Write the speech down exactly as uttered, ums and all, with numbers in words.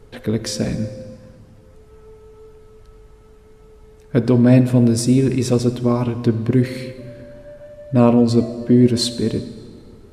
werkelijk zijn. Het domein van de ziel is als het ware de brug naar onze pure spirit.